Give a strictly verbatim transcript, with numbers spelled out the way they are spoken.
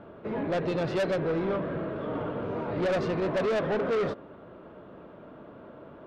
la tenacidad que han tenido, y a la Secretaría de Deportes